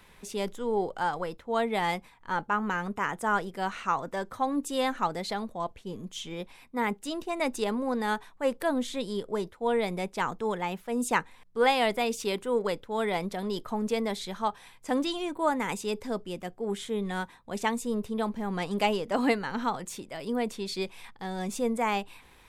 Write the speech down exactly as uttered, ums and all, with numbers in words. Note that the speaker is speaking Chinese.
协助呃委托人啊、呃、帮忙打造一个好的空间，好的生活品质。那今天的节目呢，会更是以委托人的角度来分享 Blair 在协助委托人整理空间的时候，曾经遇过哪些特别的故事呢？我相信听众朋友们应该也都会蛮好奇的，因为其实呃现在